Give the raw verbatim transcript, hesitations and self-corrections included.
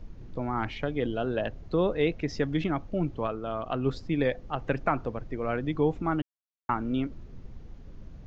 Tomascia che l'ha letto e che si avvicina appunto al, allo stile altrettanto particolare di Kaufman, anni